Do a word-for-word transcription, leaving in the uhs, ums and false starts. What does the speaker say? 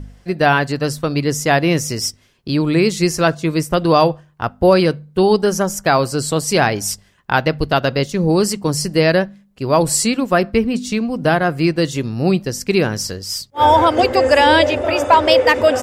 das famílias cearenses e o Legislativo Estadual apoia todas as causas sociais. A deputada Beth Rose considera que o auxílio vai permitir mudar a vida de muitas crianças. Uma honra muito grande, principalmente na condição